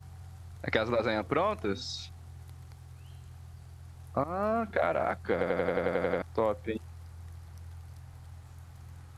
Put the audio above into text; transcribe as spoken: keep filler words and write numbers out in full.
Aquelas lasanhas prontas? Ah, caraca. Top, hein?